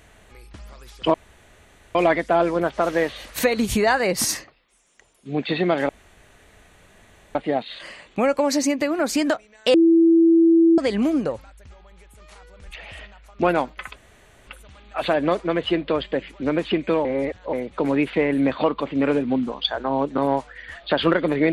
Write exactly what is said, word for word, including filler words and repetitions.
Hola, ¿qué tal? Buenas tardes. ¡Felicidades! Muchísimas gracias. Bueno, ¿cómo se siente uno siendo el del mundo? Bueno, o sea, no, no me siento especi- no me siento eh, como dice el mejor cocinero del mundo. O sea, no, no, o sea, es un reconocimiento